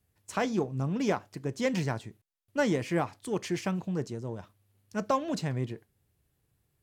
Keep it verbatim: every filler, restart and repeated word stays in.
才有能力啊这个坚持下去，那也是啊坐吃山空的节奏呀。那到目前为止，